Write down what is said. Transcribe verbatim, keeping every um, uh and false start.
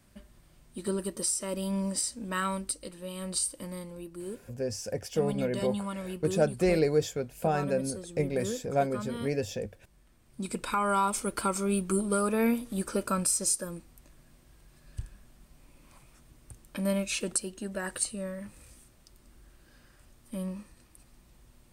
You can look at the settings, mount, advanced, and then reboot. This extraordinary book, reboot, which I dearly wish would find an English reboot, language readership. You could power off recovery bootloader. You click on system. And then it should take you back to your thing.